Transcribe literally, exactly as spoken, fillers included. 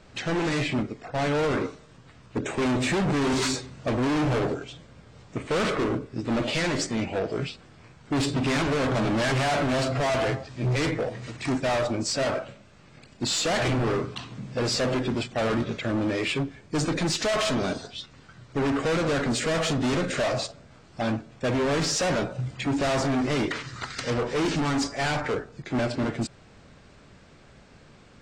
determination of the priority between two groups of lien holders. The first group is the mechanics lien holders, who began work on the Manhattan West project in April of two thousand seven. The second group that is subject to this priority determination is the construction lenders, who recorded their construction deed of trust on February seventh, two thousand eight, over eight months after the commencement of construction.